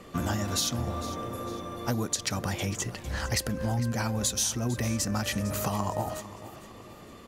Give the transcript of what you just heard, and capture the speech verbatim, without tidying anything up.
than I ever saw. I worked a job I hated. I spent long hours of slow days imagining far off,